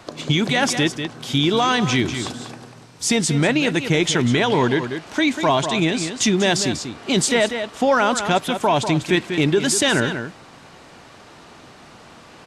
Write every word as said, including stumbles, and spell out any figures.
You guessed it, key lime juice. Since many of the cakes are mail-ordered, pre-frosting is too messy. Instead, four ounce cups of frosting fit into the center